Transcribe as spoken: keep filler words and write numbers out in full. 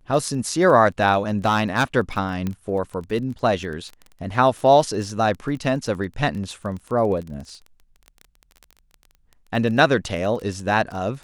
How sincere art thou in thine afterpine for forbidden pleasures, and how false is thy pretense of repentance from frowardness. And another tale is that of